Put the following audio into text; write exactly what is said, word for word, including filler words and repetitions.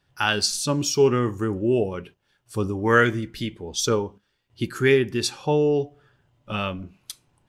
as some sort of reward for the worthy people. So he created this whole um,